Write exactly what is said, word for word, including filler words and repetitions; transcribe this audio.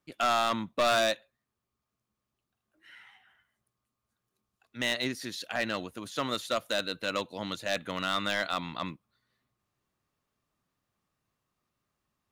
Um, but man, it's just I know with, with some of the stuff that, that that Oklahoma's had going on there, I'm I'm